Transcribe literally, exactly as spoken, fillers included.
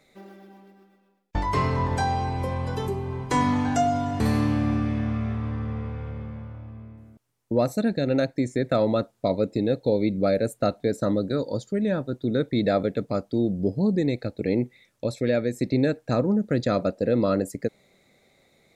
වසර ගණනක් තිස්සේ තවමත් පවතින කොවිඩ් වෛරස් තත්ත්වය සමග ඔස්ට්‍රේලියාව තුළ පීඩාවට පත් වූ බොහෝ දෙනෙක් අතුරින් ඔස්ට්‍රේලියාවේ සිටින තරුණ ප්‍රජාව අතර මානසික